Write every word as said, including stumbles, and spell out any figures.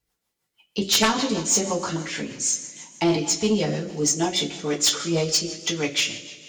It charted in several countries, and its video was noted for its creative direction.